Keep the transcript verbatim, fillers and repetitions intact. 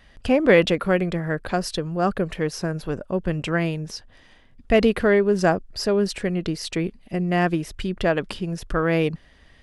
Cambridge, according to her custom, welcomed her sons with open drains. Betty Curry was up, so was Trinity Street, and navvies peeped out of King's Parade.